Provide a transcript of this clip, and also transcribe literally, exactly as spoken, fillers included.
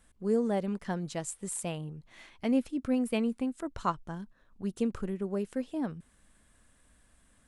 We'll let him come just the same, and if he brings anything for Papa, we can put it away for him."